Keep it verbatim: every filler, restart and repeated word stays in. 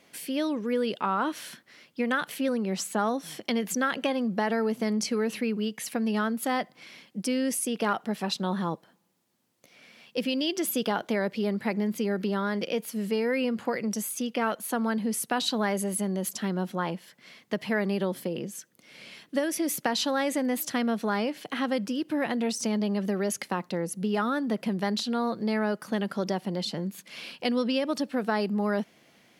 feel really off, you're not feeling yourself, and it's not getting better within two or three weeks from the onset, do seek out professional help. If you need to seek out therapy in pregnancy or beyond, it's very important to seek out someone who specializes in this time of life, the perinatal phase. Those who specialize in this time of life have a deeper understanding of the risk factors beyond the conventional, narrow clinical definitions and will be able to provide more